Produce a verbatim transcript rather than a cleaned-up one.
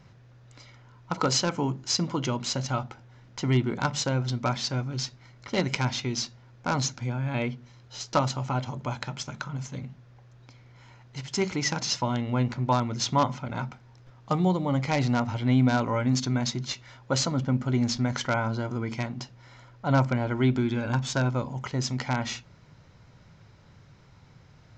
I've got several simple jobs set up to reboot app servers and bash servers, clear the caches, bounce the P I A, start off ad hoc backups, that kind of thing. It's particularly satisfying when combined with a smartphone app. On more than one occasion I've had an email or an instant message where someone's been putting in some extra hours over the weekend, and I've been able to reboot an app server or clear some cache